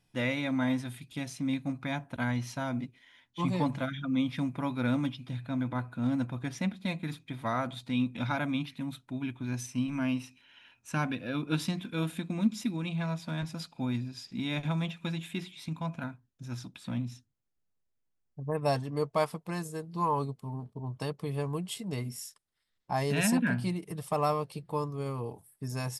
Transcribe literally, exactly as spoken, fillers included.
ideia, mas eu fiquei assim meio com o pé atrás, sabe? De Por quê? encontrar realmente um programa de intercâmbio bacana, porque sempre tem aqueles privados, tem, raramente tem uns públicos assim, mas, sabe, eu, eu sinto, eu fico muito seguro em relação a essas coisas, e é realmente coisa difícil de se encontrar, essas opções. É verdade. Meu pai foi presidente de uma O N G por um, por um tempo e já é muito chinês. Aí ele sempre Era? queria, ele falava que quando eu fizesse